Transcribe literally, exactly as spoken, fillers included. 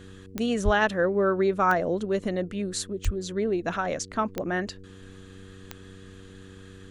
These latter were reviled with an abuse which was really the highest compliment.